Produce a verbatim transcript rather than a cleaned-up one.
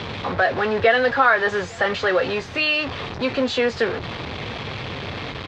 But when you get in the car, this is essentially what you see. You can choose to